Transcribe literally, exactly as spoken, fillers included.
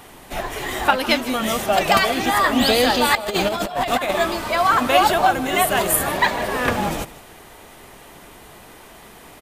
Fala que é vídeo. Um beijo. Um beijo. Aqui, okay. Um beijo para o Minas.